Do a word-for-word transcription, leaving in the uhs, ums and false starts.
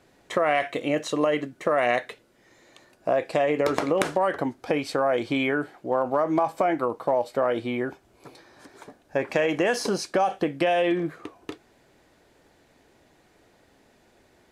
track, insulated track. Okay, there's a little breaking piece right here where I'm rubbing my finger across right here. Okay, this has got to go